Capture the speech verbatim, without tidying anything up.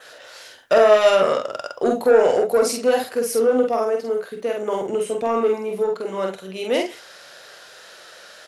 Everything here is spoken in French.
Heu, ou qu'on on considère que selon nos paramètres, nos critères non ne sont pas au même niveau que nous, entre guillemets